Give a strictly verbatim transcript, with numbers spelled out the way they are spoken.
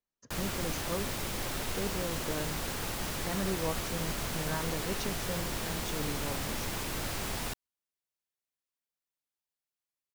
Painful as host, Gabriel Byrne, Emily Watson, Miranda Richardson, and Julie Walters.